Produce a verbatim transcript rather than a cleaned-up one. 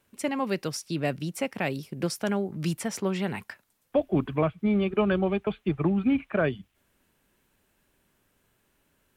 nemovitostí ve více krajích dostanou více složenek. Pokud vlastní někdo nemovitosti v různých krajích,